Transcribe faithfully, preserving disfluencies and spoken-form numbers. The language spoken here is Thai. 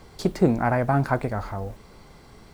คิดถึงอะไรบ้างครับเกี่ยวกับเขา